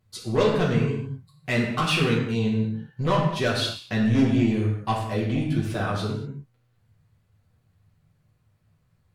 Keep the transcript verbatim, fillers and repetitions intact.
welcoming and ushering in not just a new year of A D two thousand,